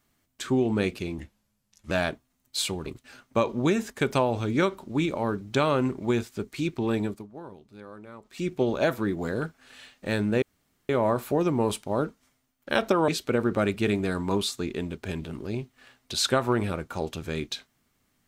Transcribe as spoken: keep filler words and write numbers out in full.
tool making, that sorting. But with K'tal Hayuk, we are done with the peopling of the world. There are now people everywhere, and they are, for the most part, at the race, but everybody getting there mostly independently, discovering how to cultivate,